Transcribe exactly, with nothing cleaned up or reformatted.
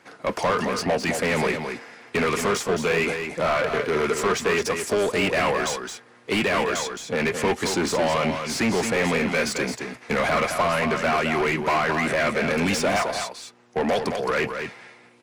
apartments, multifamily. You know, the first full day, uh, the first day, it's a full eight hours. Eight hours, and it focuses on single-family investing, you know, how to find, evaluate, buy, rehab, and, and lease a house, or multiple, right?